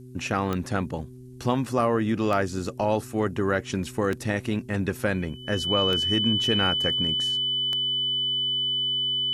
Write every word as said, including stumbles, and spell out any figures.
Shaolin Temple. Plumflower utilizes all four directions for attacking and defending, as well as hidden Chi-Na techniques.